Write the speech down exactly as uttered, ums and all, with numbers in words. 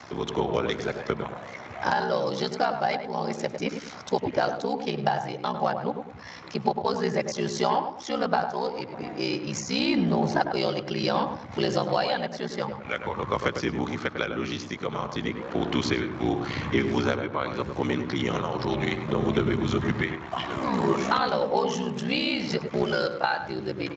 C'est votre rôle exactement? Alors, je travaille pour un réceptif, Tropical Tour, qui est basé en Guadeloupe, qui propose des excursions sur le bateau. Et, et ici, nous accueillons les clients pour les envoyer en excursion. D'accord. Donc, en fait, c'est vous qui faites la logistique en Martinique pour tous ces... Pour... Et vous avez, par exemple, combien de clients là aujourd'hui dont vous devez vous occuper? Alors, aujourd'hui, pour ne pas dire de bêtises,